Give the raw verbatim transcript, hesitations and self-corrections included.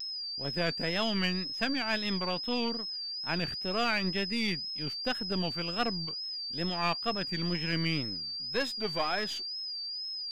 وذات يوم سمع الإمبراطور عن اختراع جديد يستخدم في الغرب لمعاقبة المجرمين. This device